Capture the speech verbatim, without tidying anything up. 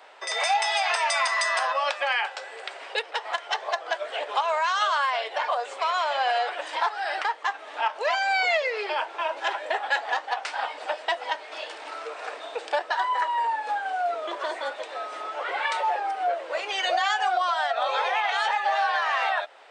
How was that? All right, that was fun. Woo! We need another one.